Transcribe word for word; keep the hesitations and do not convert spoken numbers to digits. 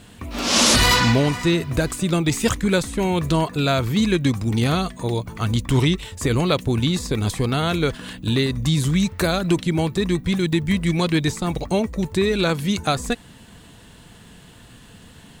Montée d'accidents de circulation dans la ville de Bunia, en Ituri. Selon la police nationale, les dix-huit cas documentés depuis le début du mois de décembre ont coûté la vie à cinq